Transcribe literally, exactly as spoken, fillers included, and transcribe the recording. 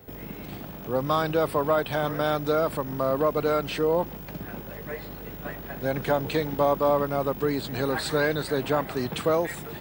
Reminder for right-hand man there from uh, Robert Earnshaw. Then come King Baba and other Breeze and Hill of Slane as they jump the twelfth.